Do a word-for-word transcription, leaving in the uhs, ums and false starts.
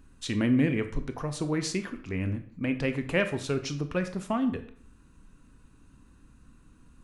She may merely have put the cross away secretly, and it may take a careful search of the place to find it.